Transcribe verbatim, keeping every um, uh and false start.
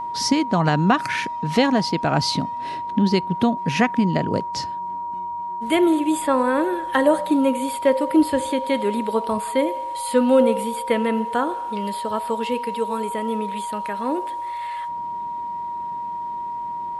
C'est dans la marche vers la séparation. Nous écoutons Jacqueline Lalouette. Dès mille huit cent un, alors qu'il n'existait aucune société de libre pensée, ce mot n'existait même pas, il ne sera forgé que durant les années mille huit cent quarante,